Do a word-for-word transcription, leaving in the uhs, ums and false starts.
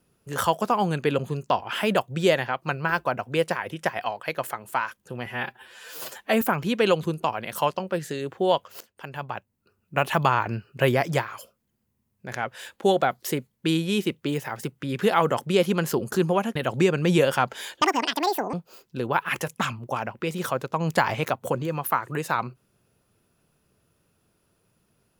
คือเขาก็ต้องเอาเงินไปลงทุนต่อให้ดอกเบี้ยนะครับมันมากกว่าดอกเบี้ยจ่ายที่จ่ายออกให้กับฝั่งฝากถูกไหมฮะไอ้ฝั่งที่ไปลงทุนต่อเนี่ยเขาต้องไปซื้อพวกพันธบัตรรัฐบาลระยะยาวนะครับพวกแบบสิบปียี่สิบปีสามสิบปีเพื่อเอาดอกเบี้ยที่มันสูงขึ้นเพราะว่าถ้าในดอกเบี้ยมันไม่เยอะครับแล้วเผื่อมันอาจจะไม่ได้สูงหรือว่าอาจจะต่ำกว่าดอกเบี้ยที่เขาจะต้องจ่ายให้กับคนที่มาฝากด้วยซ้ำ